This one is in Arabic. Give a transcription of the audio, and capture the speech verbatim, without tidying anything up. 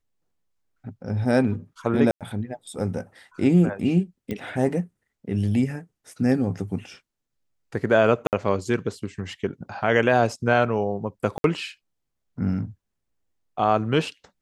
هل خليك. لا، خلينا في السؤال ده. ايه ماشي. ايه الحاجة اللي ليها اسنان وما بتاكلش؟ انت كده قلبت على فوازير، بس مش مشكلة. حاجة ليها أسنان وما بتاكلش. امم آه، المشط.